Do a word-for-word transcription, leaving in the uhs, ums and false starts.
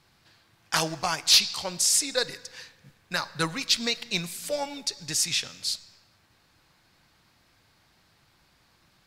I will buy it. She considered it. Now, the rich make informed decisions.